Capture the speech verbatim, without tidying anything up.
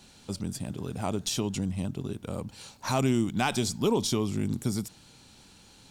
husbands handle it? How do children handle it? Um, how do not just little children, because it's